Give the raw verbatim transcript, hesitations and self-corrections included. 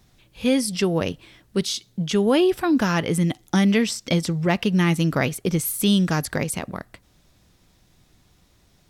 His joy, which joy from God is an under, is recognizing grace. It is seeing God's grace at work.